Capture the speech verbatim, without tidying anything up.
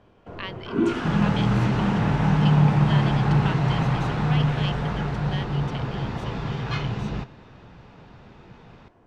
and into habits of learning and practice. It's a great way for them to learn new techniques and new habits.